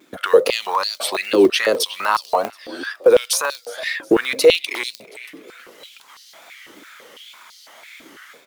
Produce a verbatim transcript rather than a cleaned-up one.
Doctor Campbell had absolutely no chance on that one. But that said, when you take a